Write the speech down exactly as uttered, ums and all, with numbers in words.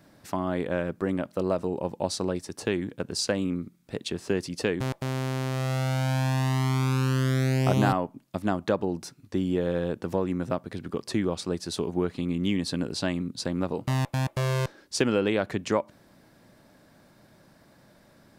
If I uh, bring up the level of oscillator two at the same pitch of thirty-two, I've now I've now doubled the uh, the volume of that because we've got two oscillators sort of working in unison at the same same level. Similarly, I could drop